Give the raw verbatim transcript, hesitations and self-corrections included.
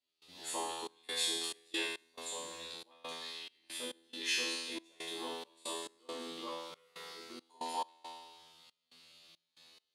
une forme de communication quotidienne, parfois même voir une femme qui dit les choses indirectement, en sorte que l'homme doit le comprendre.